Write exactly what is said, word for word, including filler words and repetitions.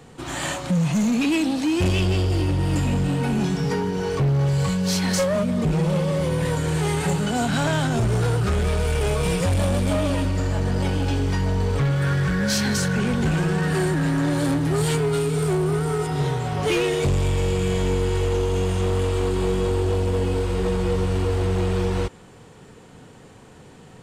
Believe, just believe. Just believe when you believe.